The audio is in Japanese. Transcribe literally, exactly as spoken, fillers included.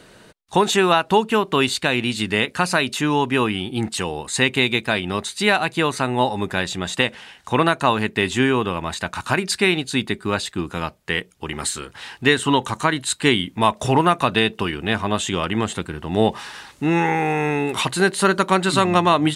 今週は東京都医師会理事で葛西中央病院院長、整形外科医の土屋昭夫さんをお迎えしまして、コロナ禍を経て重要度が増したかかりつけ医について詳しく伺っております。で、そのかかりつけ医、まあ、コロナ禍でというね話がありましたけれども、うーん発熱された患者さんがまあ